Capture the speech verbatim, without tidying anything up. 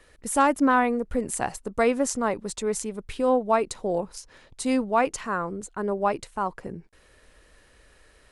Besides marrying the princess, the bravest knight was to receive a pure white horse, two white hounds, and a white falcon.